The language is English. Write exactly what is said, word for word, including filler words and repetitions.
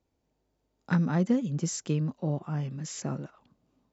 I'm either in this game or I'm a seller